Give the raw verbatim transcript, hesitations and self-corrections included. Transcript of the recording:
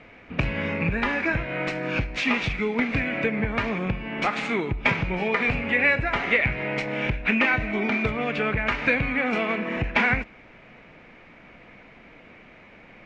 내가 지치고 힘들 때면 박수 모든 게 다 yeah. 하나도 무너져갈 때면